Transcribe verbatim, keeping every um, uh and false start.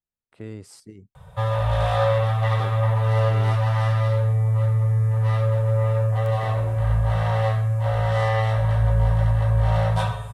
اوكي سي. اوكي. طيب.